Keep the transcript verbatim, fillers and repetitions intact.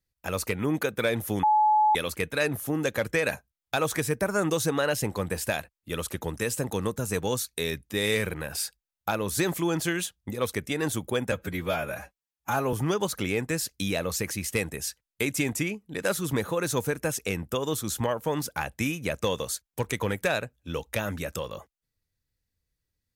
a los que nunca traen funda y a los que traen funda cartera, a los que se tardan dos semanas en contestar y a los que contestan con notas de voz eternas, a los influencers y a los que tienen su cuenta privada, a los nuevos clientes y a los existentes. A T and T le da sus mejores ofertas en todos sus smartphones a ti y a todos, porque conectar lo cambia todo.